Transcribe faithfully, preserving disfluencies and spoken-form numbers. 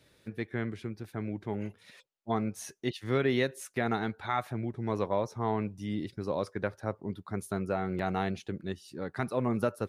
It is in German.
entwickeln, bestimmte Vermutungen. Und ich würde jetzt gerne ein paar Vermutungen mal so raushauen, die ich mir so ausgedacht habe. Und du kannst dann sagen, ja, nein, stimmt nicht. Kannst auch noch einen Satz